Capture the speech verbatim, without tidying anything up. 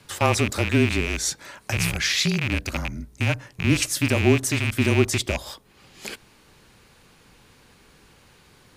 Farce und Tragödie ist, als verschiedene Dramen. Ja? Nichts wiederholt sich und wiederholt sich doch.